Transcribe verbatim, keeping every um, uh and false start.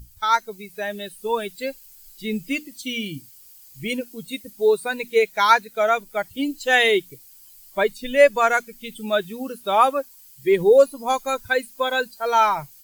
थाक विषय में सोचि चिंतित छी। बिन उचित पोषण के काज करब कठिन छैक। पछिले बरख किछु मजूर सब बेहोश भऽ कऽ खसि पड़ल छलाह।